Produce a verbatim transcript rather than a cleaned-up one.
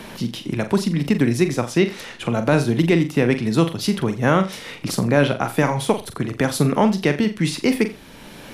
et la possibilité de les exercer sur la base de l'égalité avec les autres citoyens. Il s'engage à faire en sorte que les personnes handicapées puissent effectuer